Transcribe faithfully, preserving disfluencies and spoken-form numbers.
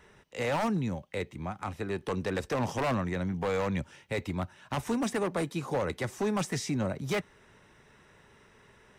αιώνιο αίτημα, αν θέλετε των τελευταίων χρόνων, για να μην πω αιώνιο αίτημα, αφού είμαστε ευρωπαϊκή χώρα και αφού είμαστε σύνορα, γιατί